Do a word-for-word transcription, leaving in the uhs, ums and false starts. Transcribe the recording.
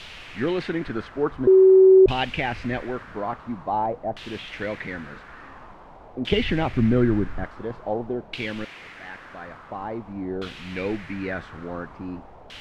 You're listening to the Sportsman Podcast Network, brought to you by Exodus Trail Cameras. In case you're not familiar with Exodus, all of their cameras are backed by a five-year, no B S warranty.